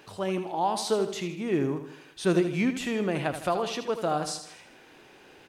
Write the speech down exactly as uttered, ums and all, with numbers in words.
claim also to you, so that you too may have fellowship with us.